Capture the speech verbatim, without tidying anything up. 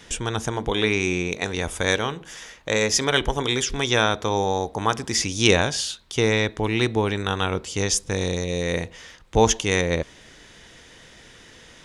Με ένα θέμα πολύ ενδιαφέρον. Ε, σήμερα λοιπόν θα μιλήσουμε για το κομμάτι της υγείας και πολλοί μπορεί να αναρωτιέστε πώς και